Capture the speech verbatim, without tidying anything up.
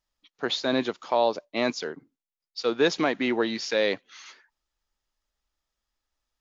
percentage of calls answered. So this might be where you say,